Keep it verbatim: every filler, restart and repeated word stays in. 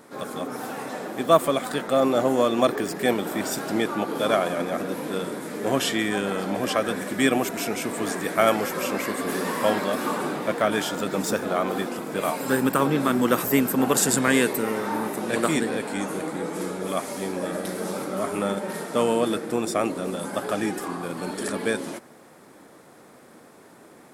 إضافة الحقيقة أن هو المركز كامل فيه ستمائة مقترع، يعني عدد ماهوش ماهوش عدد كبير، مش باش نشوفوا ازدحام، مش باش نشوفوا فوضى، هكا علاش زاد مسهلة عملية الاقتراع. متعاونين مع الملاحظين، فما برشا جمعيات أكيد أكيد أكيد الملاحظين. احنا توا ولات تونس عندنا تقاليد في الانتخابات.